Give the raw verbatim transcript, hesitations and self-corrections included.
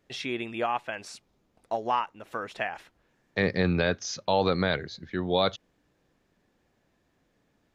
initiating the offense a lot in the first half. And, and that's all that matters. If you're watching